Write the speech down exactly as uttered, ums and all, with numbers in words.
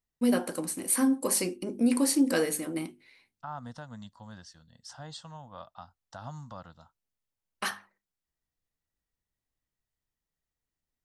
目だったかもしれない。さんこし、にこ進化ですよね。ああ、メタングにこめですよね。最初の方が、あ、ダンバルだ。あ、